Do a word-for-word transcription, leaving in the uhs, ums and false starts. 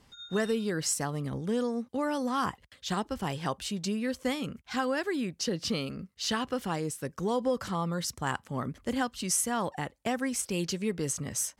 Whether you're selling a little or a lot, Shopify helps you do your thing, however you cha-ching. Shopify is the global commerce platform that helps you sell at every stage of your business.